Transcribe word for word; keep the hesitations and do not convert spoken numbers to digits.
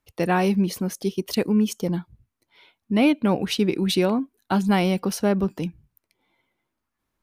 která je v místnosti chytře umístěna. Nejednou už ji využil a zná je jako své boty.